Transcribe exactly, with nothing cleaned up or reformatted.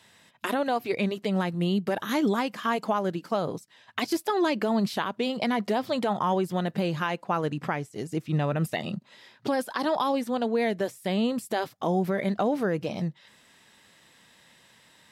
I don't know if you're anything like me, but I like high quality clothes. I just don't like going shopping, and I definitely don't always want to pay high quality prices, if you know what I'm saying. Plus, I don't always want to wear the same stuff over and over again.